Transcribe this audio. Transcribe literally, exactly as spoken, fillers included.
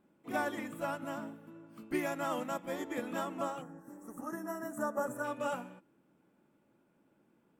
Kali sana, pia naona pay bill number sufuri nane saba saba.